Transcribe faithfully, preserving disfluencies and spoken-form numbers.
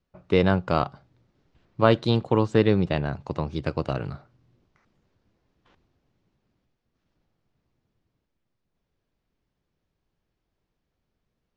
で、なんか、バイキン殺せるみたいなことも聞いたことあるな。